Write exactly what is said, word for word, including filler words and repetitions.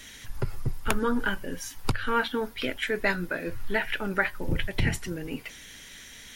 Among others, Cardinal Pietro Bembo left on record a testimony.